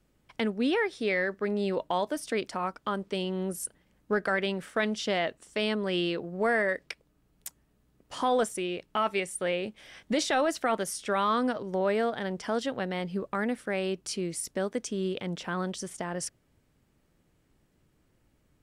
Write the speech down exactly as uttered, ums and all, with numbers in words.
And we are here bringing you all the straight talk on things regarding friendship, family, work, policy, obviously. This show is for all the strong, loyal, and intelligent women who aren't afraid to spill the tea and challenge the status quo.